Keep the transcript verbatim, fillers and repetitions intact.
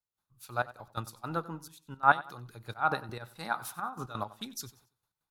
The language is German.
vielleicht auch dann zu anderen Süchten neigt und äh, gerade in der Phase dann auch viel zu